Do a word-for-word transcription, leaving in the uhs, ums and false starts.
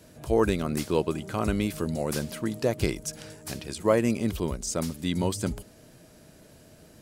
reporting on the global economy for more than three decades, and his writing influenced some of the most important